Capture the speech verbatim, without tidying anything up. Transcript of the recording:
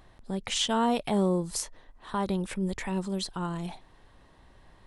like shy elves hiding from the traveler's eye.